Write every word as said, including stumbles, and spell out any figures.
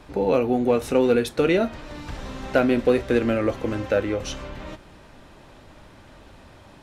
o algún walkthrough de la historia, también podéis pedírmelo en los comentarios.